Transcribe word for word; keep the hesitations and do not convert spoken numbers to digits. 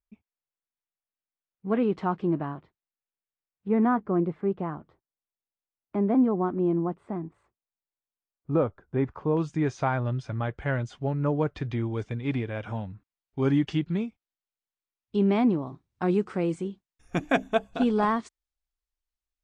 What are you talking about? You're not going to freak out. And then you'll want me in what sense? Look, they've closed the asylums and my parents won't know what to do with an idiot at home. Will you keep me? Emmanuel, are you crazy? He laughs.